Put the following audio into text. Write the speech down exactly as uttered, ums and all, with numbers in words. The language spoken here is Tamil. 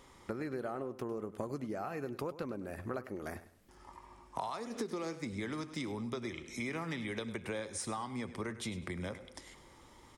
இது இராணுவத்தோட ஒரு பகுதியா? இதன் தோற்றம் என்ன? விளக்குங்களேன். ஆயிரத்தி தொள்ளாயிரத்தி எழுபத்தி ஒன்பதில் ஈரானில் இடம்பெற்ற இஸ்லாமிய புரட்சியின் பின்னர்